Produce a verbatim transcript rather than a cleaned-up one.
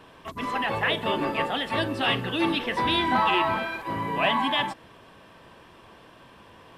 Ich bin von der Zeitung. Hier soll es irgend so ein grünliches Wesen geben. Wollen Sie dazu?